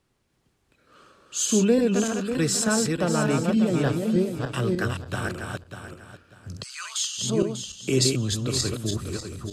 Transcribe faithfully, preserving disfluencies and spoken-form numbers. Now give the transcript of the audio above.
Su letra resalta la alegría y la fe al cantar. Dios es nuestro refugio.